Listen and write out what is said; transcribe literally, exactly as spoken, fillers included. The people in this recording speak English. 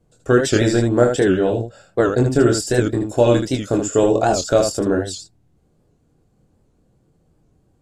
purchasing material were interested in quality control as customers.